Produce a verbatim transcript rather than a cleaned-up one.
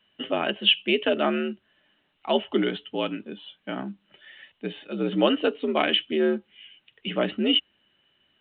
Das war, als es später dann aufgelöst worden ist. Ja. Das, also das Monster zum Beispiel, ich weiß nicht,